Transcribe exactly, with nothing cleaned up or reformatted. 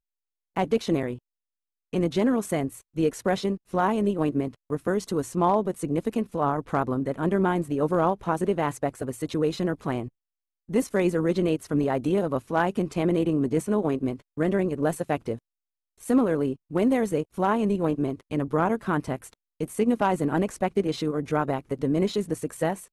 At dictionary. In a general sense, the expression, fly in the ointment, refers to a small but significant flaw or problem that undermines the overall positive aspects of a situation or plan. This phrase originates from the idea of a fly contaminating medicinal ointment, rendering it less effective. Similarly, when there's a fly in the ointment in a broader context, it signifies an unexpected issue or drawback that diminishes the success,